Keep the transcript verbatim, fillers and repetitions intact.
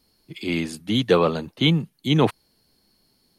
Es di da Valentin ina